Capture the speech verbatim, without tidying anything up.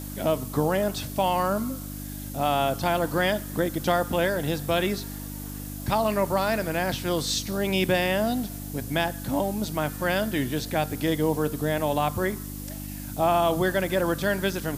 of Grant Farm. Uh, Tyler Grant, great guitar player, and his buddies. Colin O'Brien and the Nashville Stringy Band with Matt Combs, my friend, who just got the gig over at the Grand Ole Opry. Uh, we're going to get a return visit from